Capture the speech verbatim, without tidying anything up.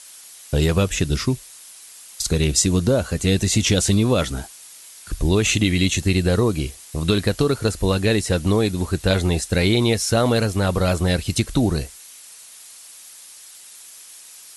А я вообще дышу? Скорее всего, да, хотя это сейчас и не важно. К площади вели четыре дороги, вдоль которых располагались одно- и двухэтажные строения самой разнообразной архитектуры.